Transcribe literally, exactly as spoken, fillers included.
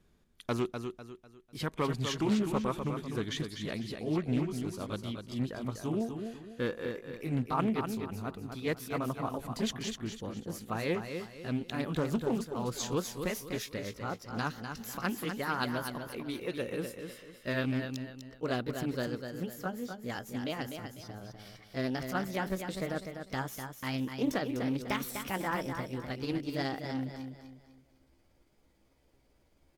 Also, also, also, also ich habe, glaube ich, eine Stunde verbracht nur mit dieser Geschichte, die eigentlich Old News ist, aber die, die mich einfach so äh, in den Bann gezogen hat und die jetzt aber nochmal auf den Tisch gespielt worden ist, weil ähm, ein Untersuchungsausschuss festgestellt hat, nach zwanzig Jahren, was auch irgendwie irre ist, ähm, oder beziehungsweise, sind es zwanzig? Ja, es sind mehr als zwanzig Jahre. Äh, nach zwanzig Jahren festgestellt hat, dass ein Interview, nämlich das Skandalinterview, bei dem dieser ähm,